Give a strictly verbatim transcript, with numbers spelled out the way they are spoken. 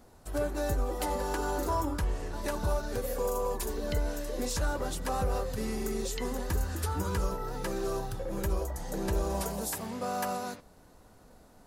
Perder o rumo, teu corpo é fogo, me chamas para o abismo. Mulou, mulou, mulou, mulou, no samba.